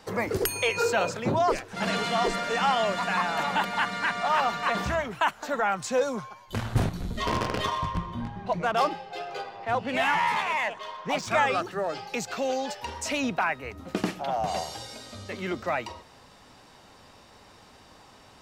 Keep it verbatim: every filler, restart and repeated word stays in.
Me. It certainly was, yeah. And it was last... Oh, damn. Oh, get through to round two. Pop that on. Help him yeah! out. This game is called teabagging. Oh. You look great.